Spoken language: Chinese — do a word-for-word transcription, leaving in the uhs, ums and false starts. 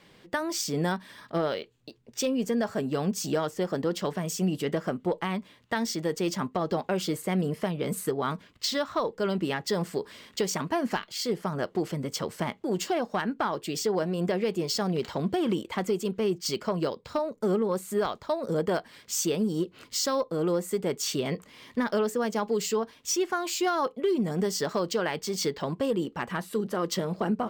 当时呢，呃，监狱真的很拥挤哦，所以很多囚犯心里觉得很不安。当时的这场暴动，二十三名犯人死亡之后，哥伦比亚政府就想办法释放了部分的囚犯。鼓吹环保、举世闻名的瑞典少女童贝里，她最近被指控有通俄罗斯哦，通俄的嫌疑，收俄罗斯的钱。那俄罗斯外交部说，西方需要绿能的时候，就来支持童贝里，把她塑造成环保